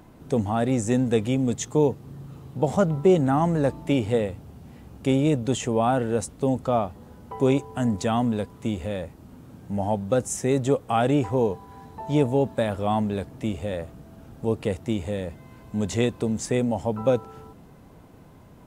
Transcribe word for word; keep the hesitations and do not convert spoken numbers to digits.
तुम्हारी ज़िंदगी मुझको बहुत बेनाम लगती है कि ये दुश्वार रस्तों का कोई अंजाम लगती है। मोहब्बत से जो आरी हो ये वो पैगाम लगती है। वो कहती है मुझे तुमसे मोहब्बत